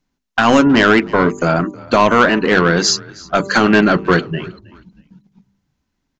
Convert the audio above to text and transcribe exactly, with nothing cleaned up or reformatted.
Alan married Bertha, daughter and heiress of Conan of Brittany.